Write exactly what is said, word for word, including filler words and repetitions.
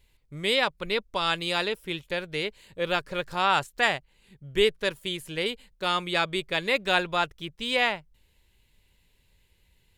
में अपने पानी आह्‌ले फिल्टर दे रक्ख-रखाऽ आस्तै बेहतर फीसा लेई कामयाबी कन्नै गल्ल-बात कीती ऐ।